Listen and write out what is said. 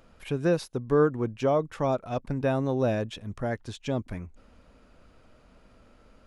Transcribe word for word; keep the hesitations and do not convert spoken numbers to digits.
After this, the bird would jog-trot up and down the ledge and practice jumping.